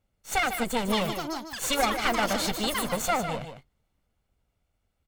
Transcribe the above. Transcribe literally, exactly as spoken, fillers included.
下次见面，希望看到的是彼此的笑脸。